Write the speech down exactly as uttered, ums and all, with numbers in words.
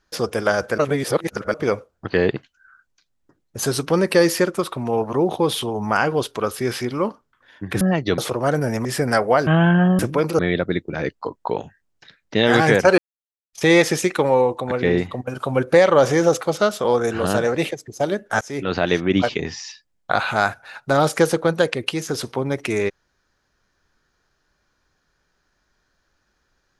eso, te la, te la reviso y te la pido. Ok. Se supone que hay ciertos como brujos o magos, por así decirlo, que se Ah, yo. transformar en animales en Nahual. Ah, Se pueden me vi la película de Coco. ¿Tiene algo Ah, que ¿en ver? serio? Sí, sí, sí, como, como el, Ok. como el, como el perro, así esas cosas, o de los Ajá. alebrijes que salen, así. Los alebrijes. Ajá. Nada más que hace cuenta que aquí se supone que